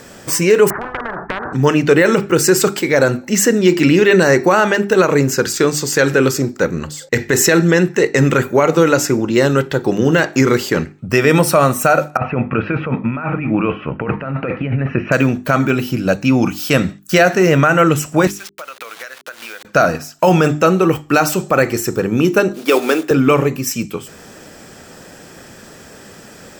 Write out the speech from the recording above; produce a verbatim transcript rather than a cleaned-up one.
Considero fundamental monitorear los procesos que garanticen y equilibren adecuadamente la reinserción social de los internos, especialmente en resguardo de la seguridad de nuestra comuna y región. Debemos avanzar hacia un proceso más riguroso, por tanto aquí es necesario un cambio legislativo urgente que ate de mano a los jueces para otorgar estas libertades, aumentando los plazos para que se permitan y aumenten los requisitos.